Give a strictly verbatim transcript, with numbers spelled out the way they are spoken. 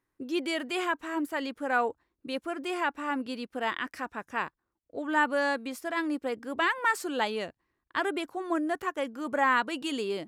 गिदिर देहा फाहामसालिफोराव बेफोर देहा फाहामगिरिफोरा आखा फाखा, अब्लाबो बिसोर आंनिफ्राय गोबां मासुल लायो आरो बेखौ मोन्नो थाखाय गोब्राबै गेलेयो।